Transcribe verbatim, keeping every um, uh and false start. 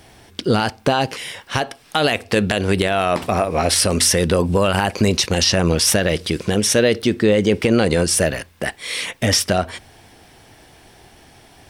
látták. Hát a legtöbben ugye a, a, a szomszédokból, hát nincs mese, most szeretjük, nem szeretjük, ő egyébként nagyon szerette ezt a